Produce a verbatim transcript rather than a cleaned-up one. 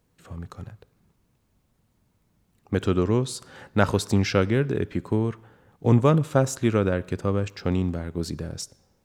ایفا می کند. متودوروس، نخستین شاگرد اپیکور، عنوان فصلی را در کتابش چنین برگزیده است: